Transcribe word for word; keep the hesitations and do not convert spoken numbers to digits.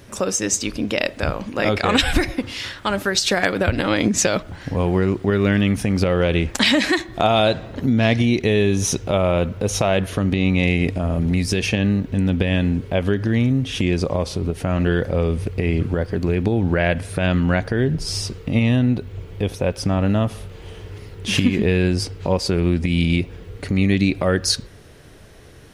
closest you can get, though, like okay. on a on a first try without knowing. So well, we're we're learning things already. uh, Maggie is uh, aside from being a uh, musician in the band Evergreen, she is also the founder of a record label, Rad Femme Records, and if that's not enough, she is also the community arts